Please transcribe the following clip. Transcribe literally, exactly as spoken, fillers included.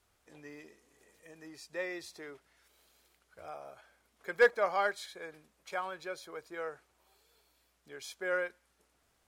in the in these days to uh, convict our hearts and challenge us with your your Spirit